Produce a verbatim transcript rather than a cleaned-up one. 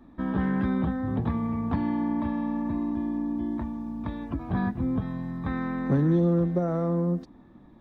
When you're about